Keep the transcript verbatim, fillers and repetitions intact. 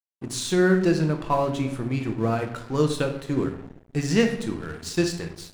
It served as an apology for me to ride close up to her, as if to her assistance.